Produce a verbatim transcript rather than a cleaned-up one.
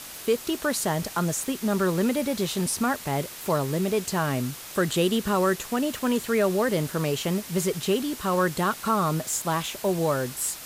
fifty percent on the Sleep Number limited edition smart bed for a limited time. For J D Power twenty twenty-three award information, visit j d power dot com slash awards.